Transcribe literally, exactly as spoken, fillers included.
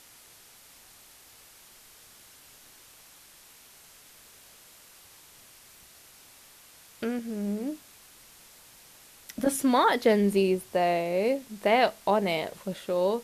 Mm-hmm. The smart Gen Zs though, they're on it for sure.